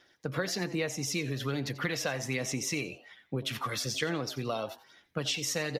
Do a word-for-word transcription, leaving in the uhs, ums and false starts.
The person at the S E C who's willing to criticize the S E C, which of course as journalists we love, but she said,